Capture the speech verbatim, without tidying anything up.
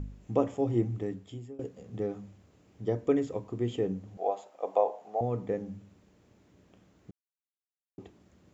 But for him, the the Japanese occupation was about more than